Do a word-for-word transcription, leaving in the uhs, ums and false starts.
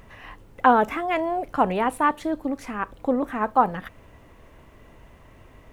เอ่อถ้างั้นขออนุญาตทราบชื่อคุณลูกค้าคุณลูกค้าก่อนนะคะ